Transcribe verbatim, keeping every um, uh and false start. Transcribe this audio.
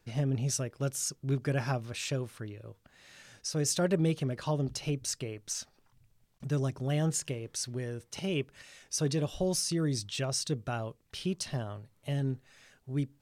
him and he's like, let's, we've got to have a show for you. So I started making, I call them tapescapes. They're like landscapes with tape. So I did a whole series just about P-Town. And we